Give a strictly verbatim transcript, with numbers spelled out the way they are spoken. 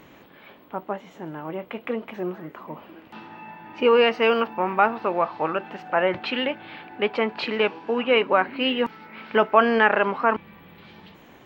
papas y zanahoria. ¿Qué creen que se nos antojó? Sí, voy a hacer unos pambazos o guajolotes. Para el chile le echan chile puya y guajillo. Lo ponen a remojar.